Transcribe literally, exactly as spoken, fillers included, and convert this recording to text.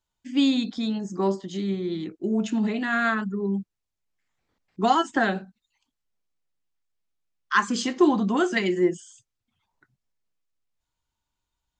Vikings, gosto de O Último Reinado. Gosta? Assisti tudo duas vezes.